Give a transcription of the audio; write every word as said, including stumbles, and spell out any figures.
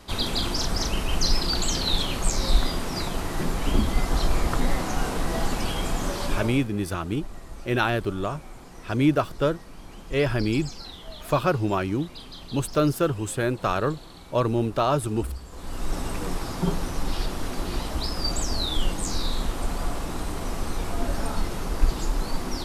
حمید نظامی، عنایت اللہ، حمید اختر، اے حمید، فخر ہمایوں، مستنصر حسین تارڑ اور ممتاز مفت